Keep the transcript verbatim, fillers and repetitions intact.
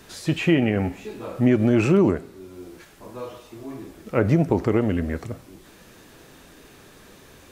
С сечением медной жилы один-полтора миллиметра.